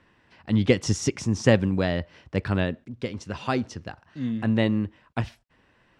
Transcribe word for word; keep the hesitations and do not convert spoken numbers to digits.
And you get to six and seven where they're kind of getting to the height of that. Mm. And then I